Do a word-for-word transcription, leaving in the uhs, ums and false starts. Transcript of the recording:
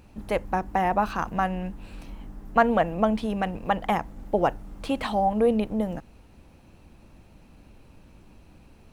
เจ็บแป๊บๆอะค่ะมันมันเหมือนบางทีมันมันแอบปวดที่ท้องด้วยนิดนึง